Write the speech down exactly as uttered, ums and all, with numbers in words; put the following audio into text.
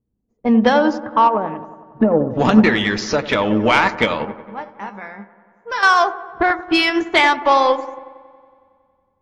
in those columns. No wonder you're such a wacko. Whatever. Smell perfume samples.